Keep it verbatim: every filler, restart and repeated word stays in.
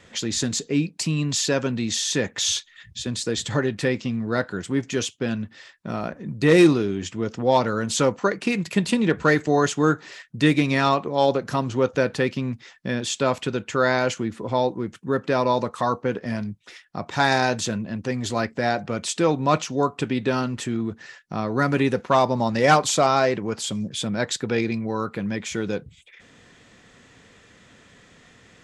actually since eighteen seventy-six, since they started taking records. We've just been uh, deluged with water. And so pray, continue to pray for us. We're digging out all that comes with that, taking uh, stuff to the trash. We've hauled, we've ripped out all the carpet and uh, pads and, and things like that, but still much work to be done to uh, remedy the problem on the outside with some, some excavating work and make sure that